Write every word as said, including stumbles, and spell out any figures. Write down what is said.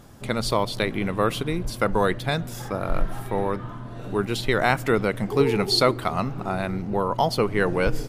Kennesaw State University. It's February tenth. Uh, for we're just here after the conclusion of SoCon, and we're also here with